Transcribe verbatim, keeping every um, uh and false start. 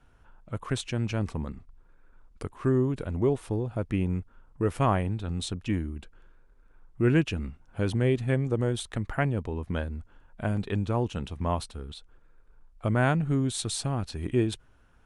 a Christian gentleman. The crude and wilful have been refined and subdued. Religion has made him the most companionable of men and indulgent of masters, a man whose society is